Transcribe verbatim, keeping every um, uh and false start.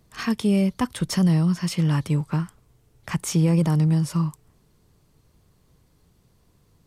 하기에 딱 좋잖아요, 사실 라디오가. 같이 이야기 나누면서